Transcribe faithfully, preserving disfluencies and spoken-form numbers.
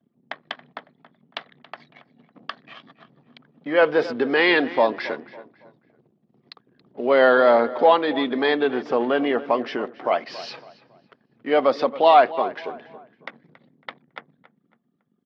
you have this demand function where uh, quantity demanded is a linear function of price. You have a supply function.